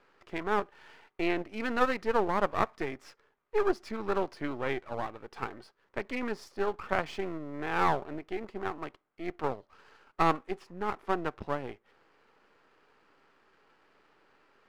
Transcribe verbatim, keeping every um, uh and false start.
came out. And even though they did a lot of updates, it was too little too late a lot of the times. That game is still crashing now, and the game came out in like April. Um, it's not fun to play.